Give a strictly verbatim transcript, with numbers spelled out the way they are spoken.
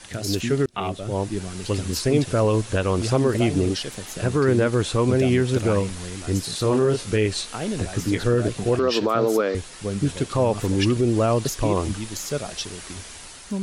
When the sugar cane swamp was the same fellow that on summer evenings, ever and ever so many years ago, in sonorous bass that could be heard a quarter of a mile away, used to call from Reuben Loud's pond.